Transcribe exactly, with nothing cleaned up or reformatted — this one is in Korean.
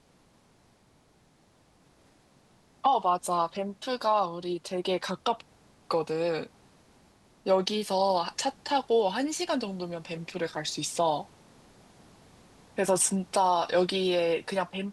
어, 맞아. 밴프가 우리 되게 가깝거든. 여기서 차 타고 한 시간 정도면 밴프를 갈 수 있어. 그래서 진짜 여기에 그냥 밴프